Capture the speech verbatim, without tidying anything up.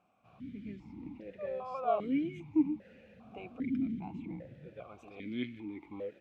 Because we could go slowly. They break up faster. That one's standing and they come out.